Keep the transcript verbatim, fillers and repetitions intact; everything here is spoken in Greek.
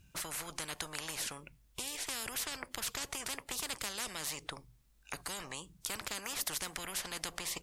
φοβούνται να το μιλήσουν ή θεωρούσαν πως κάτι δεν πήγαινε καλά μαζί του. Ακόμη και αν κανείς τους δεν μπορούσε να εντοπίσει